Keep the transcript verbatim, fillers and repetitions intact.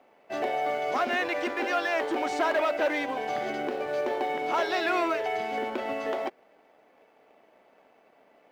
Bwana ni kimbilio letu, msaada wa karibu. Hallelujah.